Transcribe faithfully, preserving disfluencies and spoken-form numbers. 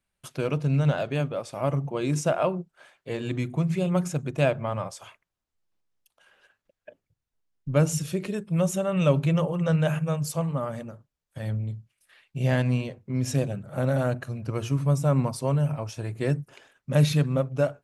اختيارات ان انا ابيع باسعار كويسه، او اللي بيكون فيها المكسب بتاعي بمعنى اصح. بس فكره مثلا لو جينا قلنا ان احنا نصنع هنا، فاهمني؟ يعني مثالا انا كنت بشوف مثلا مصانع او شركات ماشيه بمبدأ